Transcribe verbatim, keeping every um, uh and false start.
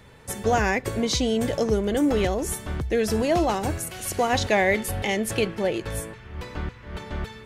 Black machined aluminum wheels. There's wheel locks, splash guards, and skid plates.